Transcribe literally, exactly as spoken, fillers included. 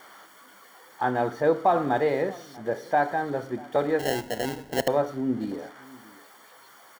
En el seu palmarès destaquen les victòries de diferents proves d'un dia.